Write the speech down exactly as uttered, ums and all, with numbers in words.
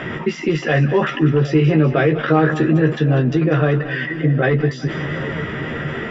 Dies ist ein oft übersehener Beitrag zur internationalen Sicherheit im weitesten Sinne.